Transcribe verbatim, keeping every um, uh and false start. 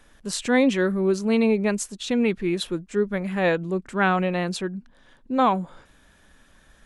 The stranger, who was leaning against the chimney-piece with drooping head, looked round and answered, "No."